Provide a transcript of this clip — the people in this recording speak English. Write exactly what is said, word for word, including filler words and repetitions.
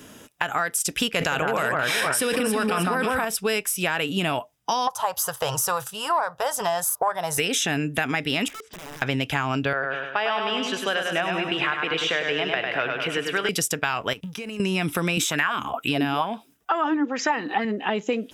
at arts topeka dot org. So it can work on WordPress, Wix, yada, you know, all types of things. So if you are a business organization that might be interested in having the calendar, by all means, just let us know and we'd be happy to share the embed code, because it's really just about like getting the information out, you know? Oh, one hundred percent. And I think